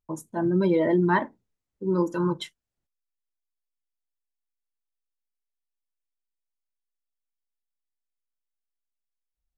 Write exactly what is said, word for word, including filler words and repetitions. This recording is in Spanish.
Estando en mayoría del mar, pues me gusta mucho.